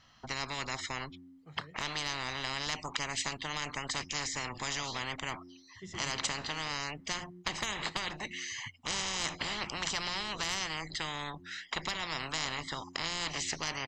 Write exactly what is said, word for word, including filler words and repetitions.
della Vodafone. Okay. A Milano all'epoca era centonovanta, non so che sei un po' giovane, però sì, sì, era il centonovanta, ricordi? E mi chiamò un Veneto, che parlava in Veneto, e disse: guardi,